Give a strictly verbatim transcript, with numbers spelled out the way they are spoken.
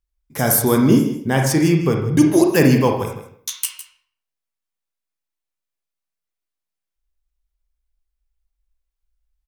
kasuwanni na ci ribar dubu ɗari bakwai.